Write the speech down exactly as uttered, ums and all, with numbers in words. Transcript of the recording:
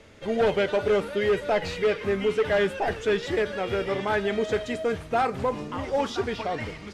Głowę po prostu jest tak świetny, muzyka jest tak prześwietna, że normalnie muszę wcisnąć start, bo mi uszy wysiądą.